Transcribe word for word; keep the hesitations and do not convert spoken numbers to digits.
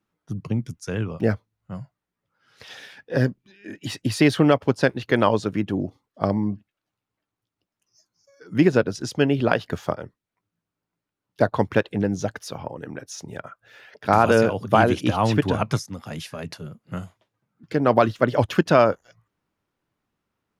das bringt es selber. Ja. ja. Äh, ich, ich sehe es hundertprozentig genauso wie du. Ähm, wie gesagt, es ist mir nicht leicht gefallen, da komplett in den Sack zu hauen im letzten Jahr. Gerade ja auch weil ich da Twitter, und du hattest eine Reichweite. Ne? Genau, weil ich, weil ich auch Twitter